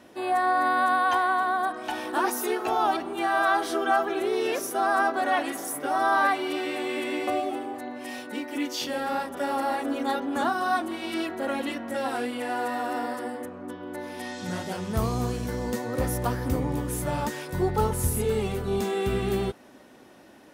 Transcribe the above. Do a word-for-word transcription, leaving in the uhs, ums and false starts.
А сегодня журавли собрались в стаи, и кричат они над нами, пролетая. Надо мною распахнулся купол синий.